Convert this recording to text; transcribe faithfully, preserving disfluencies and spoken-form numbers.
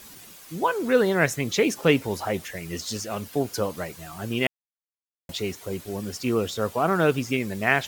one really interesting thing, Chase Claypool's hype train is just on full tilt right now. I mean, Chase Claypool in the Steelers circle. I don't know if he's getting the national